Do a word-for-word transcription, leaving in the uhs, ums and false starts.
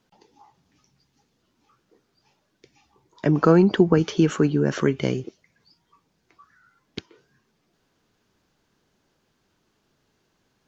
I'm going to wait here for you every day.